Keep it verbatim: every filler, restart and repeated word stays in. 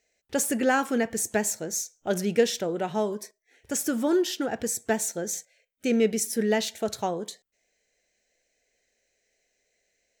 dass de Glav an etwas Besseres, als wie gestern oder haut, dass de Wunsch nur etwas Besseres, dem mir bis zuletzt vertraut.